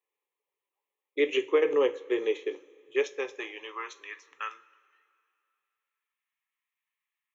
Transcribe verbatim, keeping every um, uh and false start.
It required no explanation, just as the universe needs none.